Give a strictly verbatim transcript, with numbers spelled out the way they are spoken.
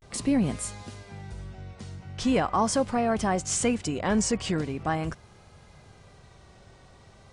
experience. Kia also prioritized safety and security by including